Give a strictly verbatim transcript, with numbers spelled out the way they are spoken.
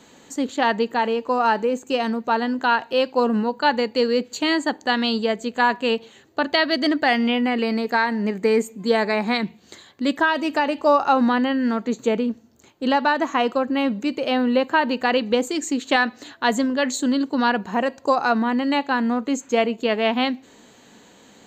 शिक्षा अधिकारी को आदेश के अनुपालन का एक और मौका देते हुए छह सप्ताह में याचिका के प्रत्यावेदन पर निर्णय लेने का निर्देश दिया गया है। लेखा अधिकारी को अवमानना नोटिस जारी। इलाहाबाद हाईकोर्ट ने वित्त एवं लेखा अधिकारी बेसिक शिक्षा आजमगढ़ सुनील कुमार भारत को अवमानना का नोटिस जारी किया गया है।